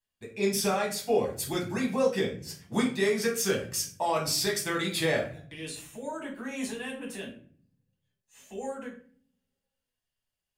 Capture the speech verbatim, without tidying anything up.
Inside Sports with Reed Wilkins, weekdays at six on six thirty C H E D. It is four degrees in Edmonton. Four degrees.